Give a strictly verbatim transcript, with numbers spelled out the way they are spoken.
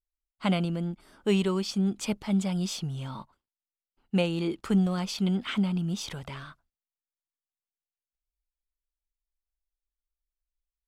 하나님은 의로우신 재판장이시며 매일 분노하시는 하나님이시로다.